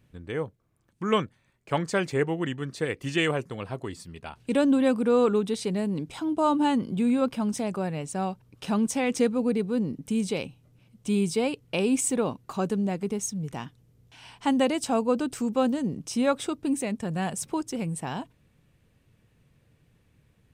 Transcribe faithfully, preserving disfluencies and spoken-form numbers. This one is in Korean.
있는데요. 물론 경찰 제복을 입은 채 디제이 활동을 하고 있습니다. 이런 노력으로 로즈 씨는 평범한 뉴욕 경찰관에서 경찰 제복을 입은 디제이, 디제이 에이스로 거듭나게 됐습니다. 한 달에 적어도 두 번은 지역 쇼핑센터나 스포츠 행사,